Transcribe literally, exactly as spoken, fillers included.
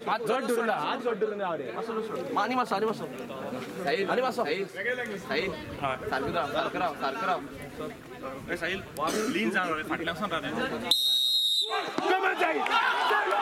Turun dah, turun dah ada. Masuk masuk. Mani masuk, ani masuk. Sahil, ani masuk. Sahil, Sahil. Sar kerau, sar kerau, sar kerau. Eh Sahil, lean jangan, fati langsung dah. Come on Sahil.